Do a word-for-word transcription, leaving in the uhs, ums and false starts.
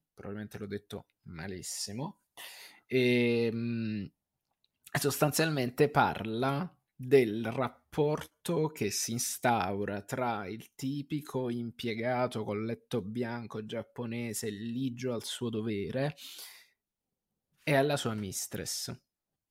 probabilmente l'ho detto malissimo, e mh, sostanzialmente parla del rapporto che si instaura tra il tipico impiegato colletto bianco giapponese ligio al suo dovere e alla sua mistress.